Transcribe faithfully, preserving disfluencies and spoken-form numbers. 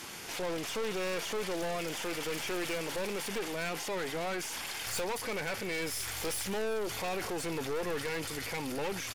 flowing through there, through the line and through the venturi down the bottom. It's a bit loud, sorry guys. So what's going to happen is the small particles in the water are going to become lodged